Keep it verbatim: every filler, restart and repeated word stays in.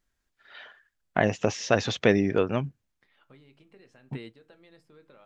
a estas, a esos pedidos, ¿no? Oye, qué interesante. Yo también estuve trabajando